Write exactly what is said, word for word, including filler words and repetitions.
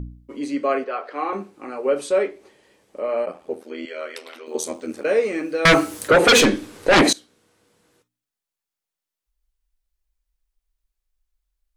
easy body dot com on our website. Uh, hopefully uh, you'll learn a little something today, and uh, go fishing. Thanks.